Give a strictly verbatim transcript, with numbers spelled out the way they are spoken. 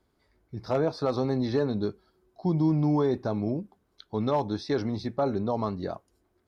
Il traverse la zone indigène de Kununuretamu, au nord du siège municipal de Normandia.